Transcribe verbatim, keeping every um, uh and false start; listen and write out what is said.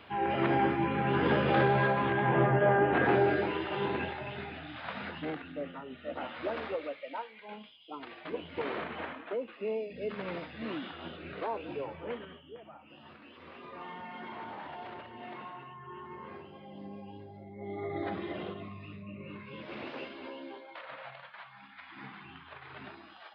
Este cancelación de Tenango, San Felipe, T G N I, Radio Venezuela.